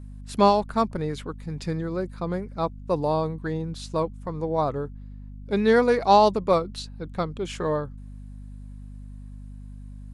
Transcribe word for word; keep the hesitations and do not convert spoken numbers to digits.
Small companies were continually coming up the long green slope from the water, and nearly all the boats had come to shore.